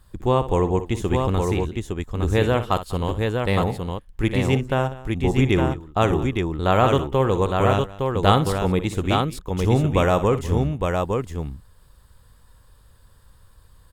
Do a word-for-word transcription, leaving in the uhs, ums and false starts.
পোৱা পৰৱৰ্তী ছবিখন আছিল দুহেজাৰ সাত চনত প্ৰীতি জিন্টা, ববি দেওল আৰু লাৰা দত্তৰ লগত ডান্স কমেডি ছবি ঝুম বাৰাবৰ ঝুম বাৰাবৰ ঝুম।